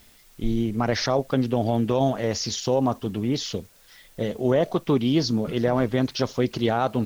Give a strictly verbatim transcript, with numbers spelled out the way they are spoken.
e Marechal Cândido Rondon é, se soma a tudo isso, é, o ecoturismo ele é um evento que já foi criado um